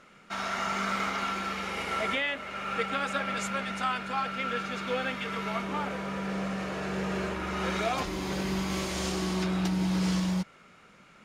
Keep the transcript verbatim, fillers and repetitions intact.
Again, because I've been spending time talking, let's just go in and get the one part. There we go.